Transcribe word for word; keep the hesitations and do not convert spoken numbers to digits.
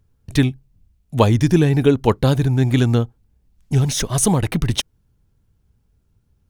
റ്റിൽ വൈദ്യുതി ലൈനുകൾ പൊട്ടാതിരുന്നെങ്കിലെന്ന് ഞാൻ ശ്വാസം അടക്കിപ്പിടിച്ചു.